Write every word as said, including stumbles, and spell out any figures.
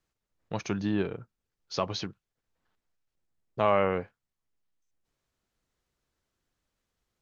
Moi, je te le dis, euh, c'est impossible. Ah ouais, ouais, ouais.